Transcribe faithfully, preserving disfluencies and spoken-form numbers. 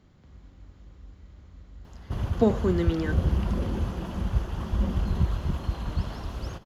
похуй на меня